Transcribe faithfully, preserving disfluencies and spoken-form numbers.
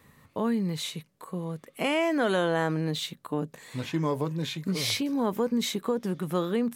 אוי, נשיקות. אין עולם נשיקות. נשים אוהבות נשיקות. נשים אוהבות נשיקות, וגברים